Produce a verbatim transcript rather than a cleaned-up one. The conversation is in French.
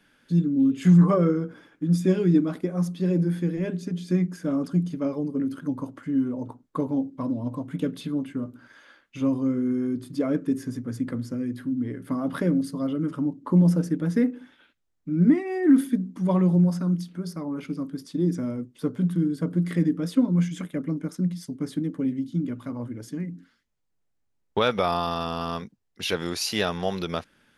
film où tu vois euh, une série où il est marqué inspiré de faits réels, tu sais, tu sais que c'est un truc qui va rendre le truc encore plus, encore, pardon, encore plus captivant, tu vois. Genre, euh, tu te dis, ah ouais, peut-être ça s'est passé comme ça et tout, mais enfin après, on saura jamais vraiment comment ça s'est passé. Mais le fait de pouvoir le romancer un petit peu, ça rend la chose un peu stylée. Et Ça, ça peut te, ça peut te créer des passions, hein. Moi, je suis sûr qu'il y a plein de personnes qui sont passionnées pour les Vikings après avoir vu la série. Ouais, ben, j'avais aussi un membre de ma